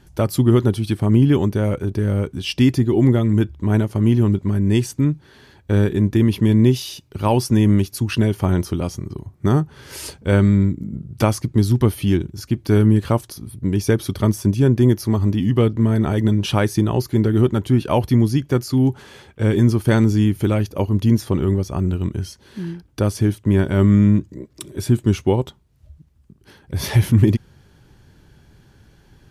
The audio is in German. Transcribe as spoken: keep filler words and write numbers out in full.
Dazu gehört natürlich die Familie und der, der stetige Umgang mit meiner Familie und mit meinen Nächsten, äh, indem ich mir nicht rausnehme, mich zu schnell fallen zu lassen. So, ne? Ähm, das gibt mir super viel. Es gibt äh, mir Kraft, mich selbst zu transzendieren, Dinge zu machen, die über meinen eigenen Scheiß hinausgehen. Da gehört natürlich auch die Musik dazu, äh, insofern sie vielleicht auch im Dienst von irgendwas anderem ist. Mhm. Das hilft mir. Ähm, es hilft mir Sport. Es helfen mir die